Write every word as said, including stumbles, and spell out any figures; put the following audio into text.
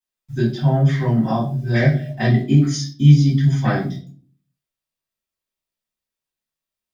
the town from up there, and it's easy to find.